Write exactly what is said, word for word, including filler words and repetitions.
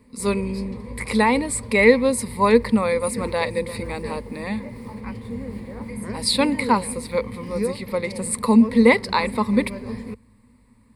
so ein kleines gelbes Wollknäuel, was man da in den Fingern hat, ne? Das ist schon krass, das, wenn man sich überlegt, das ist komplett einfach mit